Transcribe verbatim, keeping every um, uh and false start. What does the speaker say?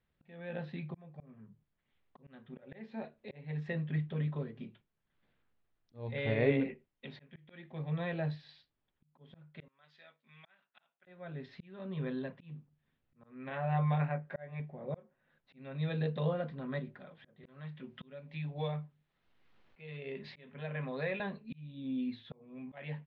Que ver así como con, con naturaleza es el centro histórico de Quito. Ok, Eh, el centro histórico es una de las cosas que más, se ha, más ha prevalecido a nivel latino, no nada más acá en Ecuador, sino a nivel de toda Latinoamérica. O sea, tiene una estructura antigua que siempre la remodelan y son varias